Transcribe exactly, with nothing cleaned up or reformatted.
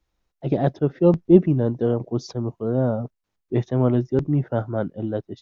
اگه اطرافیام ببینن دارم غصه میخورم به احتمال زیاد می‌فهمن علتش چیه.